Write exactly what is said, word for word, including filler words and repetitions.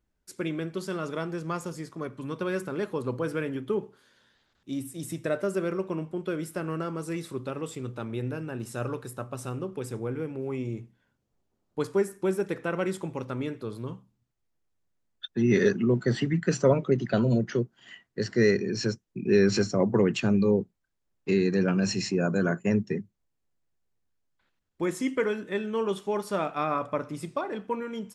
experimentos en las grandes masas y es como, de, pues no te vayas tan lejos, lo puedes ver en YouTube. Y, y si tratas de verlo con un punto de vista no nada más de disfrutarlo, sino también de analizar lo que está pasando, pues se vuelve muy, pues puedes, puedes detectar varios comportamientos, ¿no? Sí, eh, lo que sí vi que estaban criticando mucho es que se, eh, se estaba aprovechando eh, de la necesidad de la gente. Pues sí, pero él, él no los forza a participar, él pone un